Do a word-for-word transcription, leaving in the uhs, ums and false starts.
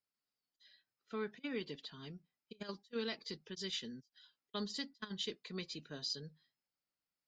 For a period of time, he held two elected positions: Plumstead Township Committee Person.